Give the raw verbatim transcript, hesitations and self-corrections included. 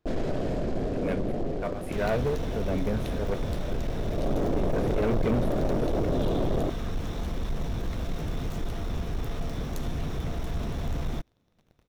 tener capacidades, pero también ser responsable. Así que algo que hemos